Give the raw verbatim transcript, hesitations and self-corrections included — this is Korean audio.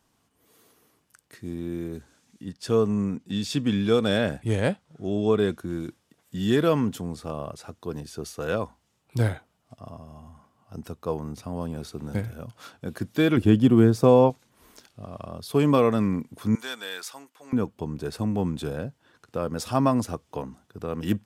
그 이천이십일 년에 예. 오월에 그 이해람 중사 사건이 있었어요. 네. 아, 안타까운 상황이었었는데요. 네. 그때를 계기로 해서 아, 소위 말하는 군대 내 성폭력 범죄, 성범죄, 그다음에 사망 사건, 그다음에 입